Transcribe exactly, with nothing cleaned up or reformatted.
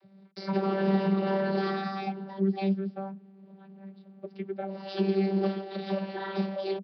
Let's keep it that way.